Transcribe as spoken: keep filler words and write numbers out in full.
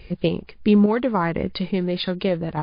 think, be more divided to whom they shall give that